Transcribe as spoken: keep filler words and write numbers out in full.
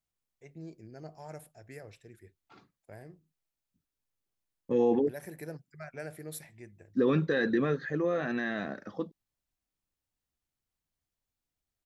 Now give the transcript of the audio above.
ادني ان انا اعرف ابيع واشتري فيها. فاهم؟ هو من بص، الاخر كده المجتمع اللي انا فيه ناصح جدا. لو انت دماغك حلوه انا خد